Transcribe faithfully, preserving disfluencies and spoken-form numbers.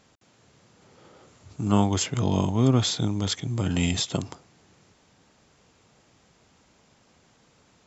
ногу свело вырос сын баскетболистом